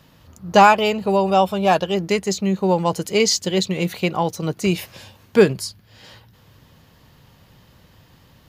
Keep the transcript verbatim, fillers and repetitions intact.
daarin gewoon wel van ja, er is, dit is nu gewoon wat het is. Er is nu even geen alternatief. Punt.